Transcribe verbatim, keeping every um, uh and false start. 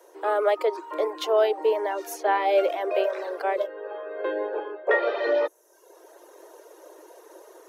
Um, I could enjoy being outside and being in the garden.